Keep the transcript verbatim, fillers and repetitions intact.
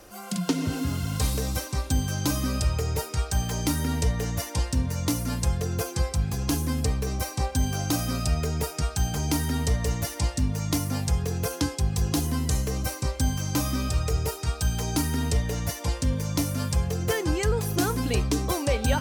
Danilo Sample, o melhor